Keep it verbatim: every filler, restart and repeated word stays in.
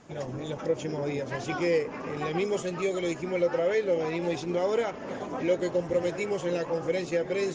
en los próximos días. Así que en el mismo sentido que lo dijimos la otra vez, lo venimos diciendo ahora, lo que comprometimos en la conferencia de prensa